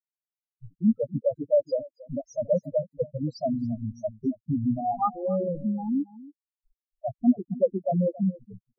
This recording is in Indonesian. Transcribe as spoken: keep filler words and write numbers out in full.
Ketika kita tidak sadar kita tidak berusaha dengan satu hubungan. Bahkan ketika kita melakukan itu,